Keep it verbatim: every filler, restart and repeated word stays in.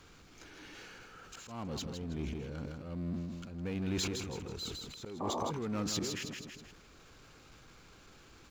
Farmers mainly here, um, and mainly slaveholders. So it was quite a renunciation.